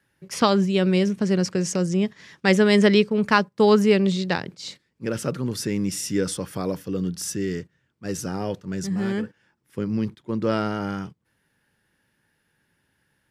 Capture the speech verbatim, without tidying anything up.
sozinha mesmo, fazendo as coisas sozinha. Mais ou menos ali com catorze anos de idade. Engraçado quando você inicia a sua fala falando de ser mais alta, mais uhum. magra. Foi muito quando a...